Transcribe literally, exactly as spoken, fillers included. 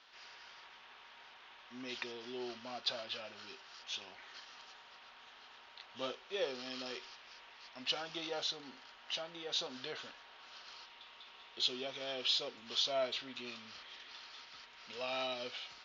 make a little montage out of it. So, but yeah, man, like I'm trying to get y'all some, trying to get y'all something different, so y'all can have something besides freaking live